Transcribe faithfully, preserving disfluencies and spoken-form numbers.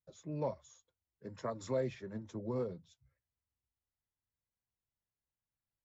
That's lost in translation into words.